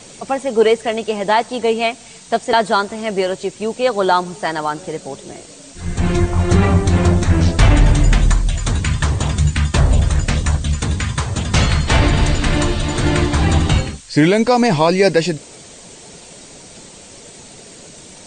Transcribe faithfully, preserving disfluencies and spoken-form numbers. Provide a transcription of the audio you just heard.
सफर से गुरेज करने की हिदायत की गई है। तफसीलात जानते हैं ब्यूरो चीफ यू के गुलाम हुसैन अवान की रिपोर्ट में। श्रीलंका में हालिया दहशत